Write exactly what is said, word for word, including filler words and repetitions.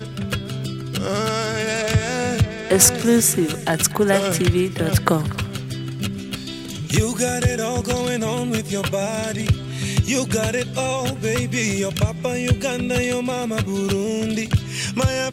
Exclusive at Kula T V dot com. You got it all going on with your body. You got it all, baby. Your papa Uganda, your mama Burundi. My